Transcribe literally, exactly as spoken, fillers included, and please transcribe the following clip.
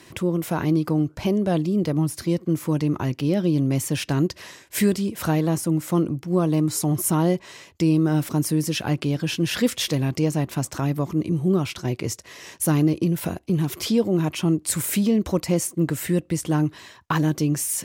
Tourenvereinigung Penn Berlin demonstrierten vor dem Algerien-Messestand für die Freilassung von Boualem Sansal, dem äh, französisch-algerischen Schriftsteller, der seit fast drei Wochen im Hungerstreik ist. Seine Inf- Inhaftierung hat schon zu vielen Protesten geführt bislang. Allerdings